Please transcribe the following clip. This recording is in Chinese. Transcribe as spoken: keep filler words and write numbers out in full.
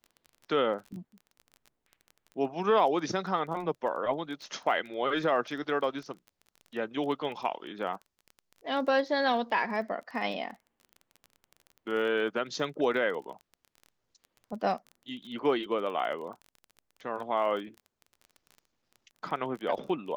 对，我不知道，我得先看看他们的本儿，然后我得揣摩一下这个地儿到底怎么研究会更好一下。要不然现在我打开本看一眼。对，咱们先过这个吧。好的。一一个一个的来吧，这样的话看着会比较混乱。